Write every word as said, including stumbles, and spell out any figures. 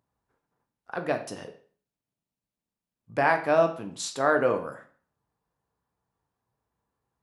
I've got to back up and start over.